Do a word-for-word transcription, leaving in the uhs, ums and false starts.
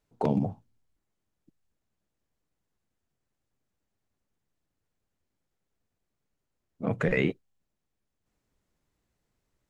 ¿Cómo? Ok.